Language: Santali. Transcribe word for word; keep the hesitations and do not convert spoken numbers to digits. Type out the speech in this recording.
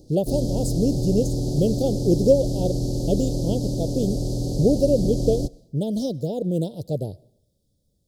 ᱞᱟᱯᱷᱟᱝ ᱟᱸᱥ ᱢᱤᱫ ᱡᱤᱱᱤᱥ ᱢᱮᱱᱠᱷᱟᱱ ᱩᱫᱽᱜᱟᱹᱣ ᱟᱨ ᱟᱹᱰᱤ ᱟᱸᱴ ᱛᱟᱹᱯᱤᱧ ᱢᱩᱫᱽᱨᱮ ᱢᱤᱫᱴᱟᱝ ᱱᱟᱱᱦᱟ ᱜᱟᱨ ᱢᱮᱱᱟᱜ ᱟᱠᱟᱫᱟ।